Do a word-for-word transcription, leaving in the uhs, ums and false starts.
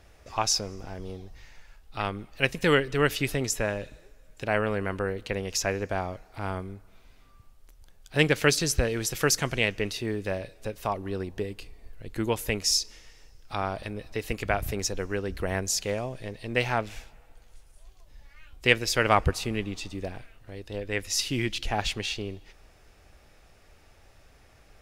awesome. I mean, um, and I think there were there were a few things that that I really remember getting excited about. Um, I think the first is that it was the first company I'd been to that that thought really big. Right? Google thinks, uh, and they think about things at a really grand scale, and and they have they have this sort of opportunity to do that. Right? They have, they have this huge cache machine.